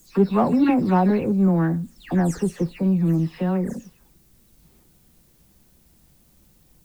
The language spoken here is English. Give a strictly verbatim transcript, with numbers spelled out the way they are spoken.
with what we might rather ignore in our persistent human failures.